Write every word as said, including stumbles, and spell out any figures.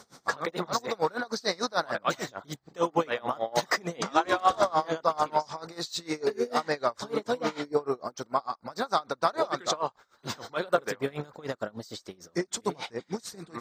かけてまして。あのことも連絡してん言うたね。言って覚えが全くねえ。あれは、あんた、あの、激しい雨が降る夜、あ、ちょっと、ま、待ちなさい、あんた誰よ、あんた。お前が誰だよ。病院が恋だから無視していいぞ。え、ちょっと待って、無視せんといて。